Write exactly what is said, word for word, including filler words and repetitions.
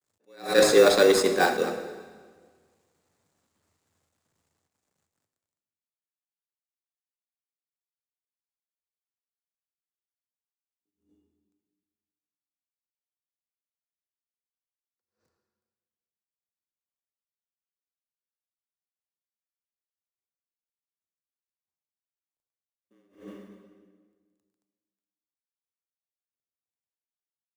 Voy a ver si vas a visitarla.